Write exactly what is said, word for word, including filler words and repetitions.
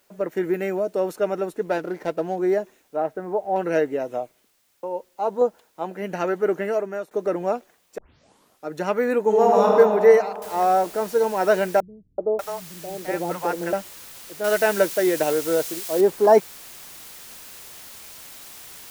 पर फिर भी नहीं हुआ, तो उसका मतलब उसकी बैटरी खत्म हो गई है, रास्ते में वो ऑन रह गया था। तो अब हम कहीं ढाबे पे रुकेंगे और मैं उसको करूँगा। अब जहाँ पे भी रुकूंगा वहाँ पे मुझे आ, कम से कम आधा घंटा तो इतना तो टाइम लगता ही है ढाबे पे वैसे। और ये फ्लाइट